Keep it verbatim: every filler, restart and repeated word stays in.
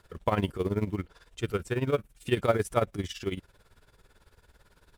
panică în rândul cetățenilor. Fiecare stat își